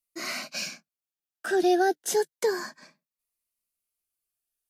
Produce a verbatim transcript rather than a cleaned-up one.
これはちょっと。